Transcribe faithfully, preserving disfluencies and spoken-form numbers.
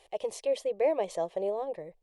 I can scarcely bear myself any longer.